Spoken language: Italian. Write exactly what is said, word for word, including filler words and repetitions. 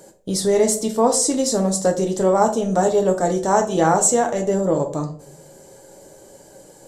I suoi resti fossili sono stati ritrovati in varie località di Asia ed Europa.